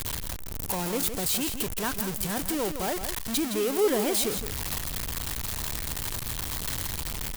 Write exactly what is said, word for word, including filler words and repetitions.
college પછી કેટલાક વિદ્યાર્થીઓ પર જે દેવું રહે છે